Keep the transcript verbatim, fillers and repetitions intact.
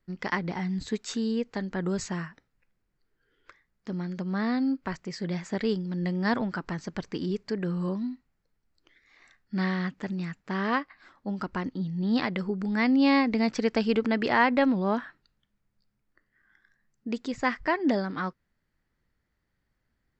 keadaan suci tanpa dosa. Teman-teman pasti sudah sering mendengar ungkapan seperti itu dong. Nah, ternyata ungkapan ini ada hubungannya dengan cerita hidup Nabi Adam loh. Dikisahkan dalam Al-Quran